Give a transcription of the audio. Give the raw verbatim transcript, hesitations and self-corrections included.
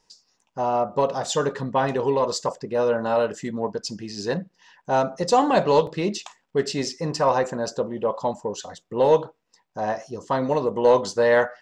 Uh, but I've sort of combined a whole lot of stuff together and added a few more bits and pieces in. Um, it's on my blog page, which is intel dash s w dot com forward slash blog. Uh, you'll find one of the blogs there.